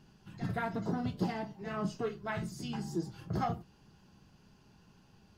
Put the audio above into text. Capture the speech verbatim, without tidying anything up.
Got the crony cap now straight like Caesar's. Puff